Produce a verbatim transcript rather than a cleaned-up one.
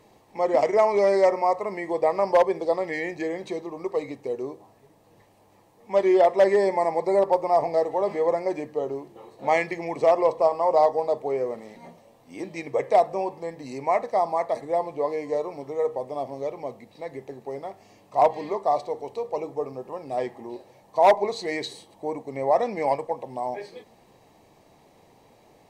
మరి హరిరామజోయ గారు మాత్రం మీకు దండం బాబు ఇంతకన్నా నేనేం చేయలేని చేతుడు ఉండి పైకెత్తాడు. మరి అట్లాగే మన ముద్దగడ పద్మనాభం గారు కూడా వివరంగా చెప్పాడు, మా ఇంటికి మూడు సార్లు వస్తా అన్నావు రాకుండా పోయావని. ఏం దీన్ని బట్టి అర్థమవుతుందేంటి, ఏ మాటకి ఆ మాట హరిరామ జోగయ్య గారు ముద్దగడ పద్మనాభం గారు మాకు గిట్టినా గిట్టకపోయినా కాపుల్లో కాస్తో కోస్తో పలుకుబడి ఉన్నటువంటి నాయకులు, కాపులు శ్రేయస్సు కోరుకునేవారని మేము అనుకుంటున్నాం.